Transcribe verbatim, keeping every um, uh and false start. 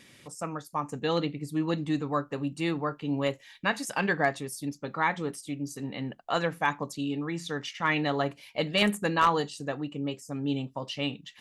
some responsibility, because we wouldn't do the work that we do working with not just undergraduate students, but graduate students and, and other faculty and research, trying to like advance the knowledge so that we can make some meaningful change.